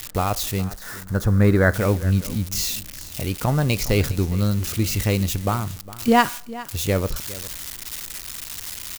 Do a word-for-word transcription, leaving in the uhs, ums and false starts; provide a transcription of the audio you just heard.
plaatsvindt. En dat zo'n medewerker ook niet iets... Ja, die kan er niks tegen doen, want dan verliest diegene zijn baan. Ja. Dus ja, wat...